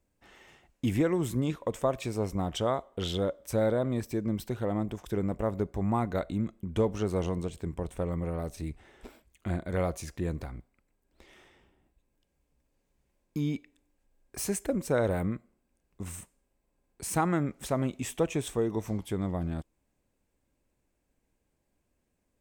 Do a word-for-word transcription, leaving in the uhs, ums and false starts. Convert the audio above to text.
I wielu z nich otwarcie zaznacza, że C R M jest jednym z tych elementów, który naprawdę pomaga im dobrze zarządzać tym portfelem relacji, relacji z klientami. I system C R M w, samym, w samej istocie swojego funkcjonowania